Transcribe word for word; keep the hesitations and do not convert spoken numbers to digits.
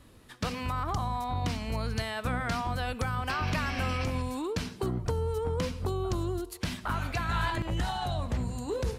but my home was never on the ground. I've got no roots, I've got no roots.